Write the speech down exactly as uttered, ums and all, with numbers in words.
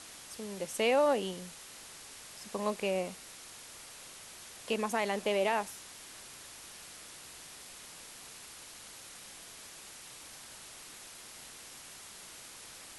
es un deseo y supongo que, que más adelante verás.